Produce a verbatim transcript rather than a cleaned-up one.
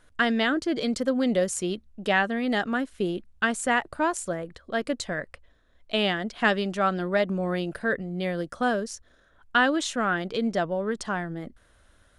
I mounted into the window seat, gathering up my feet. I sat cross-legged like a Turk, and, having drawn the red moreen curtain nearly close, I was shrined in double retirement.